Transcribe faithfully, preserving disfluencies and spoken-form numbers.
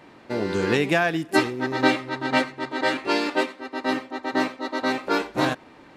De l'égalité.